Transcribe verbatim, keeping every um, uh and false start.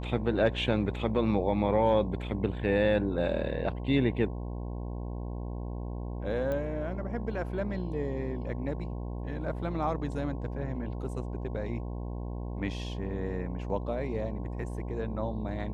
بتحب الاكشن، بتحب المغامرات، بتحب الخيال؟ آه، احكي لي كده. آه، انا بحب الافلام ال- الاجنبي. الافلام العربي زي ما انت فاهم القصص بتبقى ايه، مش آه، مش واقعية، يعني بتحس كده ان هم يعني